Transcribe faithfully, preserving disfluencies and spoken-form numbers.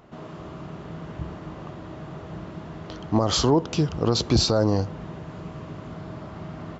маршрутки расписание